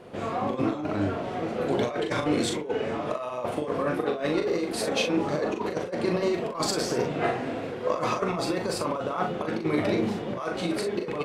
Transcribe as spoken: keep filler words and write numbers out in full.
दोनों उठा के हम इसको फोर फ्रंट पर लाएंगे। एक सेक्शन है जो कहता है कि नहीं एक प्रोसेस है और हर मसले का समाधान अल्टीमेटली बातचीत से टेबल